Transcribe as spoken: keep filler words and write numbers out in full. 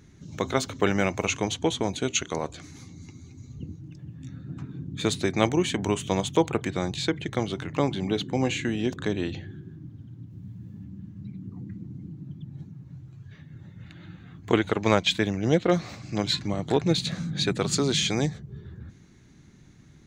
Покраска полимерным порошковым способом, цвет шоколад. Все стоит на брусе. Брус сто на сто, пропитан антисептиком, закреплен к земле с помощью якорей. Поликарбонат четыре миллиметра, ноль целых семь десятых плотность. Все торцы защищены